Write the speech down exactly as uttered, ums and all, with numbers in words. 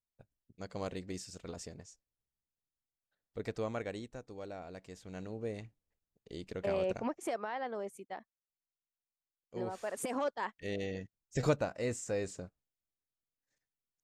No como Rigby y sus relaciones. Porque tuvo a Margarita, tuvo a la, a la que es una nube y creo que a Eh, otra. ¿cómo es que se llamaba la nubecita? No me acuerdo. Uf. C J. Eh, C J, eso, eso.